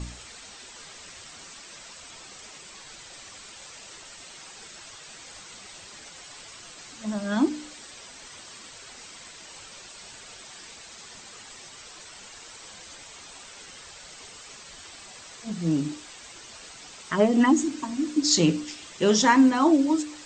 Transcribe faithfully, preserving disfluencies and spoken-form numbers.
Aham. Uhum. Aí, nessa parte, eu já não uso